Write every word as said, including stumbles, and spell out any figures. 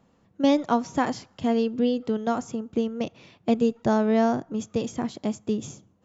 men of such calibre do not simply make editorial mistakes such as this